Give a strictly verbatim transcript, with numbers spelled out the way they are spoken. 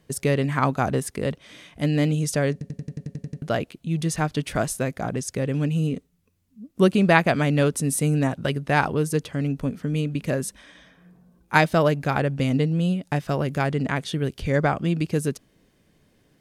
is good and how God is good. And then he started like, you just have to trust that God is good. And when he, looking back at my notes and seeing that, like that was the turning point for me, because I felt like God abandoned me. I felt like God didn't actually really care about me, because it's